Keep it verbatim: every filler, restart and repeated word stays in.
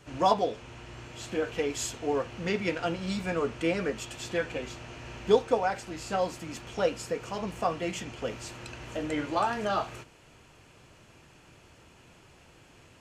rubble staircase, or maybe an uneven or damaged staircase, Bilco actually sells these plates. They call them foundation plates, and they line up